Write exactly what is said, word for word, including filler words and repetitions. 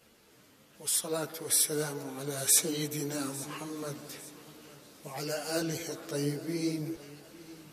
والصلاة والسلام على سيدنا محمد وعلى آله الطيبين